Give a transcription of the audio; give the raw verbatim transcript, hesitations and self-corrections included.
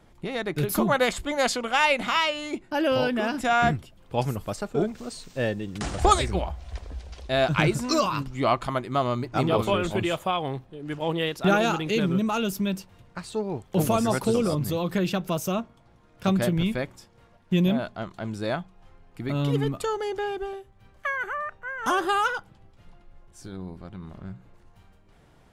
Ja, ja, der, guck zu. mal, der springt da schon rein. Hi. Hallo, oh, na? Guten Tag. Brauchen wir noch Wasser für oh. irgendwas? Äh, nee, nicht Wasser. Vorsicht, oh. Äh, Eisen, ja, kann man immer mal mitnehmen. Ja, vor allem für die Erfahrung. Wir brauchen ja jetzt alle ja, ja, unbedingt eben, Level. Nimm alles mit. Ach so. Und oh, vor allem auch Kohle und so. Okay, ich hab Wasser. Come okay, to me. Perfekt. Hier, nimm. Äh, I'm, I'm there. Give it, um, give it to me, baby. Aha. Aha. So, warte mal.